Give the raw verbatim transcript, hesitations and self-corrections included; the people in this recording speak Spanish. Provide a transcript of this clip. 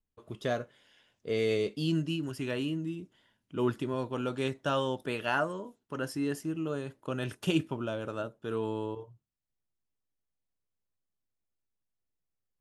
escuchar eh, indie, música indie. Lo último con lo que he estado pegado, por así decirlo, es con el K-pop, la verdad. Pero